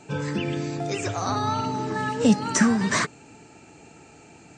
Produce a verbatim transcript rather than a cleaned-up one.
えっと